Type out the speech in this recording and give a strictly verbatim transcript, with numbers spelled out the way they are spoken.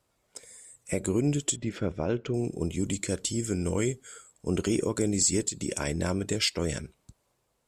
Er gründete die Verwaltung und Judikative neu und reorganisierte die Einnahme der Steuern.